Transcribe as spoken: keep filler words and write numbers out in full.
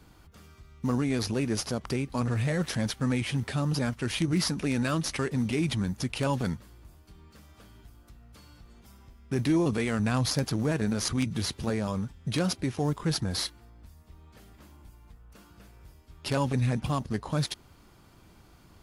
Maria's latest update on her hair transformation comes after she recently announced her engagement to Kelvin. The duo they are now set to wed in a sweet display on Just Before Christmas. Kelvin had popped the question